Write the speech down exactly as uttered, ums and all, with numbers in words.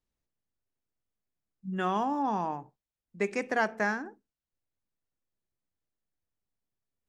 No. ¿De qué trata?